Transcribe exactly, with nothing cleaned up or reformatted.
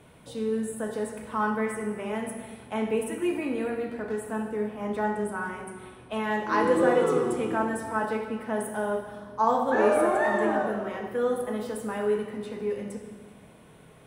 shoes such as Converse and Vans, and basically renew and repurpose them through hand-drawn designs. And I decided to take on this project because of all of the waste that's ending up in landfills, and it's just my way to contribute into